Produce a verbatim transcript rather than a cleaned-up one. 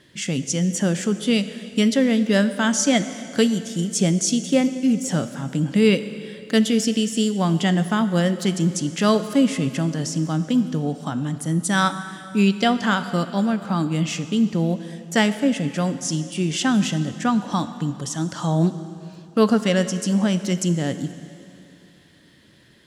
水监测数据，研究人员发现可以提前七天预测发病率。根据 C D C 网站的发文，最近几周废水中的新冠病毒缓慢增加，与 Delta 和 Omicron 原始病毒在废水中急剧上升的状况并不相同。洛克菲勒基金会最近的一